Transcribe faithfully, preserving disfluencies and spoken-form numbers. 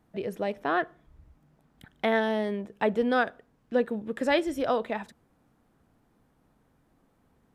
is like that. And I did not, like, because I used to see, oh, okay, I have to